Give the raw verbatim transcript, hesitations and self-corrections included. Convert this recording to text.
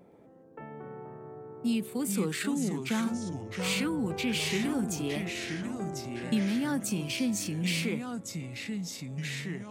以弗所书五章十五至十六节，你们要谨慎行事，